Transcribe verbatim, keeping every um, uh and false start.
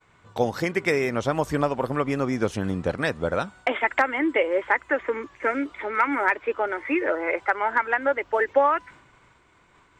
Con gente que nos ha emocionado, por ejemplo, viendo vídeos en internet, ¿verdad? Exactamente, exacto, son, son, son vamos, archiconocidos. Estamos hablando de Pol Pot,